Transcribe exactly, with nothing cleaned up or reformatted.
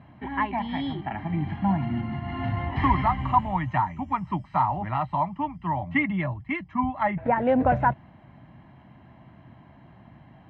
ไอดีสารคดีสักหน่อยนึงสูตรลับขโมยใจทุกวันศุกร์เสาร์เวลาสองทุ่มตรงที่เดียวที่ True ไอ อย่าลืมกดซับ